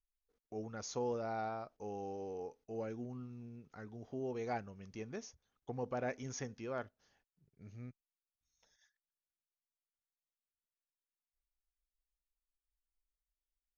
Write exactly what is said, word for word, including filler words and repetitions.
o una soda o, o algún, algún jugo vegano, ¿me entiendes? Como para incentivar. Ujú.